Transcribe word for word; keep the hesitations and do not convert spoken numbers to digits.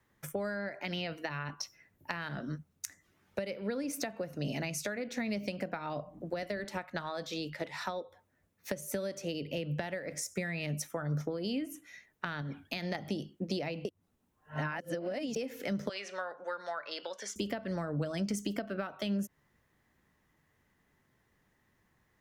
for any of that. Um, but it really stuck with me. And I started trying to think about whether technology could help facilitate a better experience for employees. Um, and that the, the idea as a way, if employees were, were more able to speak up and more willing to speak up about things,